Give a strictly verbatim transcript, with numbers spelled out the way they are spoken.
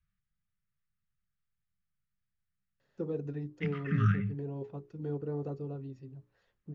Dritto per dritto lì perché mi ero fatto, mi ero prenotato la visita.